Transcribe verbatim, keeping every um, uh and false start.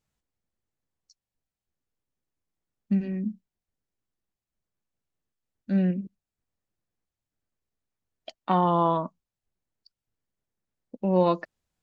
음, 음, 아, 우와,